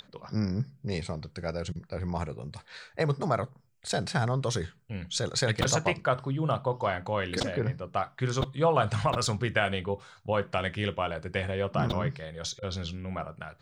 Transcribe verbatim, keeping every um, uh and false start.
Mm, niin, se on totta kai täysin, täysin mahdotonta. Ei, mutta numerot, sen, sehän on tosi mm. sel, selkeä jos tapa. Jos sä tikkaat, kun juna koko ajan koillisee, kyllä, kyllä. niin tota, kyllä sun, jollain tavalla sun pitää niinku voittaa ne kilpailijat ja tehdä jotain mm. oikein, jos, jos ne sun numerot näyttää.